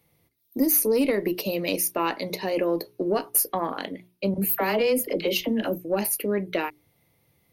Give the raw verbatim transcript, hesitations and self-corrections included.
This later became a spot entitled "What's On" in Friday's edition of Westward Diary.